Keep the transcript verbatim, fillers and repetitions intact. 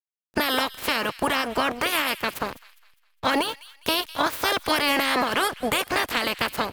लक्ष्यहरू पूरा गर्दै आएका छौँ अनि केही असल परिणामहरू देख्न थालेका छौँ।